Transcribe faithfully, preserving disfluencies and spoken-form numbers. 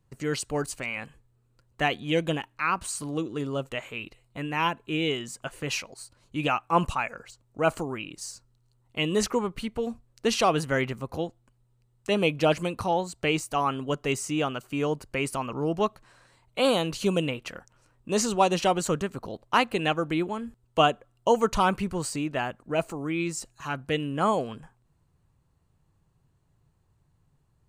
if you're a sports fan, that you're going to absolutely love to hate, and that is officials. You got umpires, referees, and this group of people, this job is very difficult. They make judgment calls based on what they see on the field, based on the rule book, and human nature. And this is why this job is so difficult. I can never be one, but over time people see that referees have been known